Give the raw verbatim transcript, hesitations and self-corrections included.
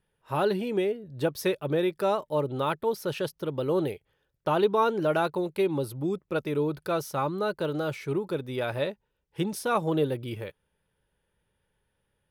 हाल ही में, जब से अमेरिका और नाटो सशस्त्र बलों ने तालिबान लड़ाकों के मजबूत प्रतिरोध का सामना करना शुरू कर दिया है, हिंसा होने लगी है।